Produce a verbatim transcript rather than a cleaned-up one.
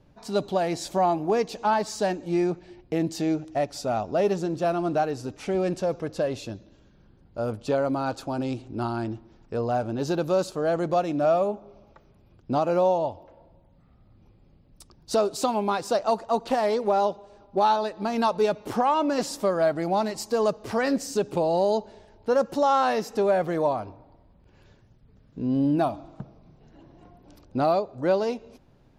to the place from which I sent you into exile. Ladies and gentlemen, that is the true interpretation of Jeremiah twenty-nine eleven. Is it a verse for everybody? No, not at all. So someone might say, okay, well, while it may not be a promise for everyone, it's still a principle that applies to everyone. No. No, really?